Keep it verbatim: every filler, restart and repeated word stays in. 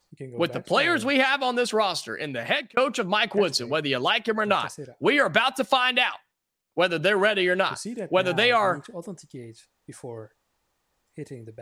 You can go with the players we have on this roster and the head coach of Mike Woodson, whether you like him or not, we are about to find out whether they're ready or not, whether they are authenticate before hitting the